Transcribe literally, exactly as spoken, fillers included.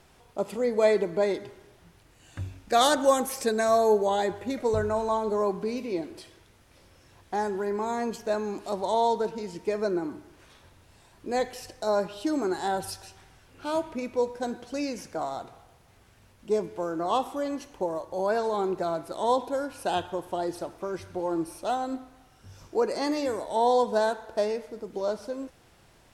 a three-way debate. God wants to know why people are no longer obedient and reminds them of all that he's given them. Next, a human asks how people can please God. Give burnt offerings, pour oil on God's altar, sacrifice a firstborn son. Would any or all of that pay for the blessing?